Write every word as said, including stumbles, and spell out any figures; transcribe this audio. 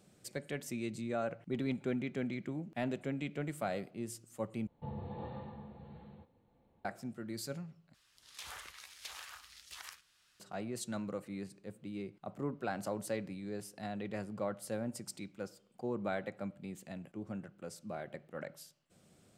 Expected C A G R between twenty twenty-two and the twenty twenty-five is fourteen. Vaccine producer. Highest number of U S F D A approved plants outside the U S, and it has got seven hundred sixty plus core biotech companies and two hundred plus biotech products.